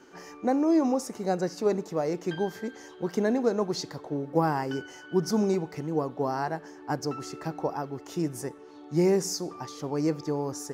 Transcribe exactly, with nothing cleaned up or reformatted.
na n'uyu munsi ikiganza ciwe nikibaye kigufi ukinanirwe no gushika kuwugwaye uzi umwibuke niwagwara azogushikako agukize. Yesu ashoboye byose.